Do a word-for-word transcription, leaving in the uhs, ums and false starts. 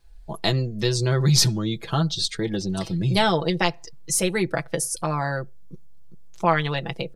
Well, and there's no reason why you can't just treat it as another meal. No, in fact, savory breakfasts are far and away my favorite.